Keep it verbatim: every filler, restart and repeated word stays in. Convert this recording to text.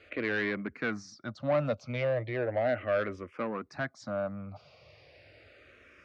area because it's one that's near and dear to my heart as a fellow Texan.